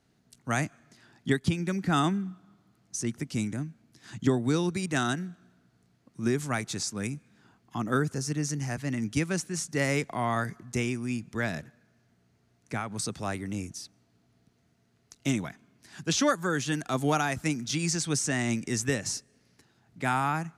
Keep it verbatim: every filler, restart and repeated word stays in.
right? Your kingdom come, seek the kingdom. Your will be done, live righteously on earth as it is in heaven, and give us this day our daily bread. God will supply your needs. Anyway, the short version of what I think Jesus was saying is this: God